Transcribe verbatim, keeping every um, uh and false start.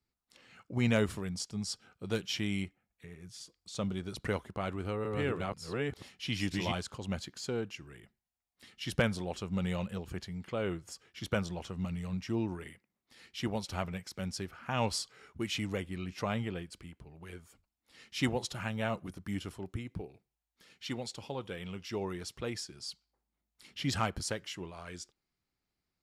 We know, for instance, that she is somebody that's preoccupied with her appearance. She's utilised cosmetic surgery. She spends a lot of money on ill-fitting clothes. She spends a lot of money on jewellery. She wants to have an expensive house, which she regularly triangulates people with. She wants to hang out with the beautiful people. She wants to holiday in luxurious places. She's hypersexualized.